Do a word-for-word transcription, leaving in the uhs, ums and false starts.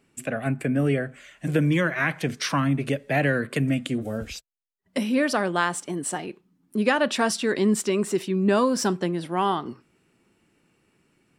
that are unfamiliar, and the mere act of trying to get better can make you worse. Here's our last insight. You got to trust your instincts if you know something is wrong.